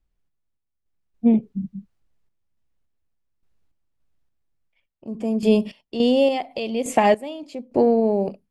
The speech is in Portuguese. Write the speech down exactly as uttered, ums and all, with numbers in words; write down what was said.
Hum. Entendi. E eles fazem, tipo.